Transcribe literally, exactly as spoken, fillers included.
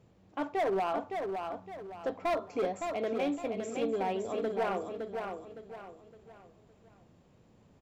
After a while, After a while, the crowd clears and a man can be seen lying on the ground.